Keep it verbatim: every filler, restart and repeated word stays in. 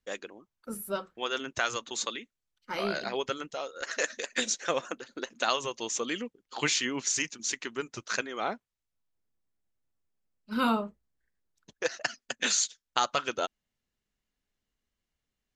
يا قنوة. بالظبط. هو ده اللي انت عايزه توصلي؟ آه، حقيقي. هو ده اللي انت عاوز- هو ده اللي انت عاوزه توصلي له؟ تخشي يو اف سي تمسكي بنت تتخانقي معاه؟ اه. اعتقد